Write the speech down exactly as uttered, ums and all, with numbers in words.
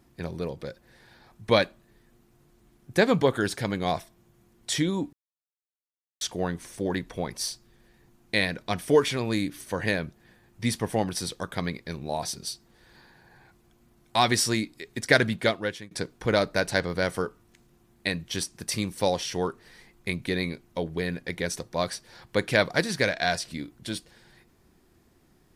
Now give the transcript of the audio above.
in a little bit. But Devin Booker is coming off two scoring forty points. And unfortunately for him, these performances are coming in losses. Obviously, it's got to be gut-wrenching to put out that type of effort and just the team falls short in getting a win against the Bucks. But Kev, I just got to ask you, just